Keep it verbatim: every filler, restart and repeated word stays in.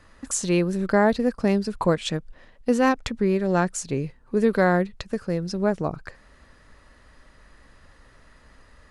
Laxity with regard to the claims of courtship is apt to breed a laxity with regard to the claims of wedlock.